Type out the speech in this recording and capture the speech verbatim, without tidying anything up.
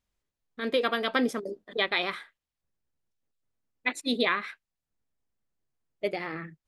Nanti kapan-kapan disambung ya Kak ya. Kasih ya. Dadah.